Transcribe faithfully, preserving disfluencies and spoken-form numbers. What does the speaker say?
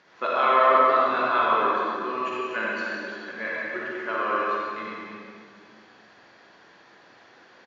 There are other alloys, large defences against British allies in